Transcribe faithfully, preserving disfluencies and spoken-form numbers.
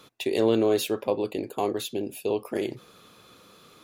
to Illinois Republican Congressman Phil Crane.